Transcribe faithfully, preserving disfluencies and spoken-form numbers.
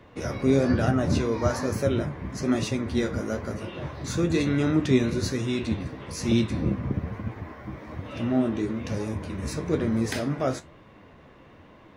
akwai wanda ana cewa ba sa sallah suna shan giya kaza kaza. Soja in ya mutu yanzu sayidi ne sayidi ne kuma wanda ya mutu yaki ne saboda me yasa ba su